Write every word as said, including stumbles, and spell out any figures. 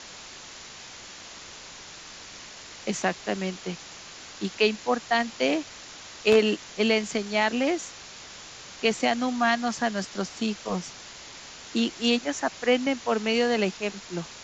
Exactamente. Y qué importante el el enseñarles que sean humanos a nuestros hijos, y y ellos aprenden por medio del ejemplo.